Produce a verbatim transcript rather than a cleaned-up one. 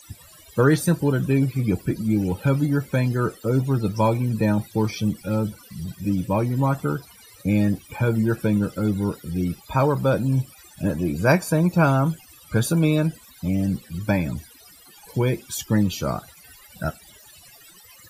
Very simple to do. You'll put, you will hover your finger over the volume down portion of the volume rocker and hover your finger over the power button, and at the exact same time press them in and bam, quick screenshot. Now,